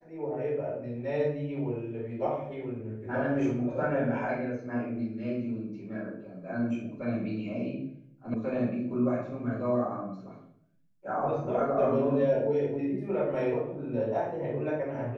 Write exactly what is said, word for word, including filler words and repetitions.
وهيبقى ابن النادي واللي بيضحي واللي مش انا بيضحي مش والكلام مقتنع ده. بحاجه اسمها ابن النادي وانتماء والكلام ده، انا مش مقتنع بيه نهائي. انا مقتنع بيه كل واحد فيهم هيدور على مصلحته. يعني اكتر حاجه بالظبط. وال... ارضاني. و- وزيزو لما يروح ال- الاهلي هيقول لك انا